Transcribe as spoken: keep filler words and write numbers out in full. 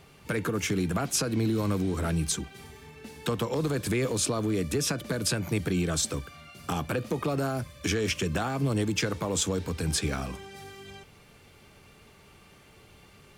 Prekročili dvadsať miliónovú hranicu. Toto odvetvie oslavuje desaťpercentný prírastok a predpokladá, že ešte dávno nevyčerpalo svoj potenciál.